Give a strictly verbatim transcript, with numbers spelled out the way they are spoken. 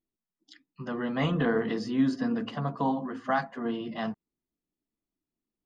The remainder is used in the chemical, refractory and